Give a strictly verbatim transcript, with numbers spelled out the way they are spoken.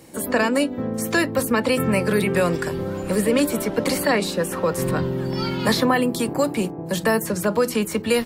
Со стороны стоит посмотреть на игру ребенка, и вы заметите потрясающее сходство. Наши маленькие копии нуждаются в заботе и тепле